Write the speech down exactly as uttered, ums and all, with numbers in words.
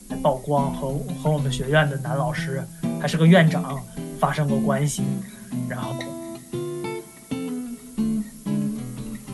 来曝光，和和我们学院的男老师还是个院长发生过关系，然后